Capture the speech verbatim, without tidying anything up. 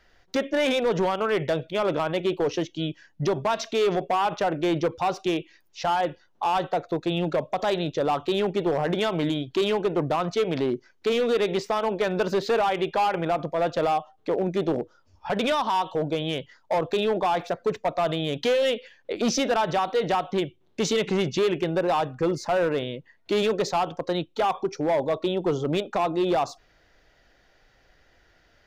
कितने ही नौजवानों ने डंकियां लगाने की कोशिश की, जो बच के वो पार चढ़ गए, जो फंस के शायद आज तक तो कईयों का पता ही नहीं चला। कईयों की तो हड्डियां मिली, कईयों के तो डांचे मिले, कईयों के रेगिस्तानों के अंदर से सिर्फ आईडी कार्ड मिला तो पता चला कि उनकी तो हड्डियां हाक हो गई हैं, और कईयों का आज तक कुछ पता नहीं है कि इसी तरह जाते जाते किसी न किसी जेल के अंदर आज गल सड़ रहे हैं। कईयों के साथ पता नहीं क्या कुछ हुआ होगा, कईयों को जमीन खा गई,